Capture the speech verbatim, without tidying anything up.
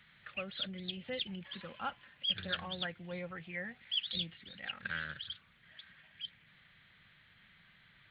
close underneath it, it needs to go up. If they're all like way over here, it needs to go down. Uh.